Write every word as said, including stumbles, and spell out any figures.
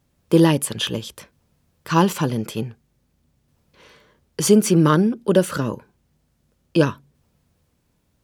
Die Leid sind schlecht. Karl Valentin. Sind Sie Mann oder Frau? Ja.